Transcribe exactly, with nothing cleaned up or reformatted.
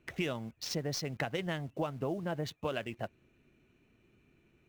acción se desencadenan cuando una despolarización